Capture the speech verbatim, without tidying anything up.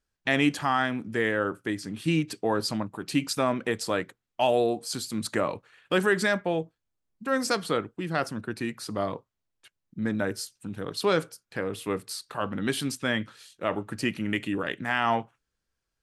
anytime they're facing heat or someone critiques them, it's like all systems go. Like, for example, during this episode, we've had some critiques about Midnights from Taylor Swift, Taylor Swift's carbon emissions thing. Uh, we're critiquing Nicki right now.